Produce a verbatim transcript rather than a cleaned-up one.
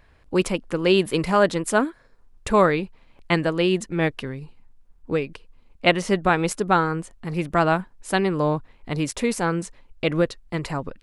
We take the Leeds Intelligencer, Tory, and the Leeds Mercury, Whig, edited by Mister Barnes and his brother, son-in-law, and his two sons, Edward and Talbot.